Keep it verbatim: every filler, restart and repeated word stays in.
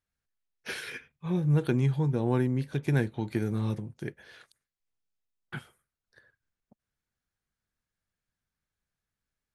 ああ、なんか日本であまり見かけない光景だなと思って。